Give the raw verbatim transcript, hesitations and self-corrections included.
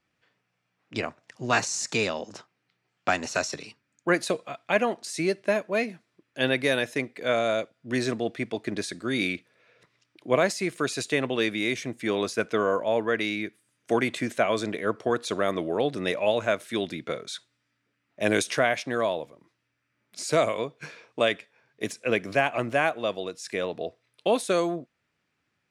you know, less scaled by necessity. Right. So I don't see it that way. And again, I think uh, reasonable people can disagree. What I see for sustainable aviation fuel is that there are already forty-two thousand airports around the world, and they all have fuel depots. And there's trash near all of them. So, like, it's like that on that level, it's scalable. Also,